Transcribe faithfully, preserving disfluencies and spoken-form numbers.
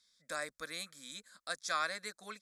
डायपरें गी अचारै दे कोल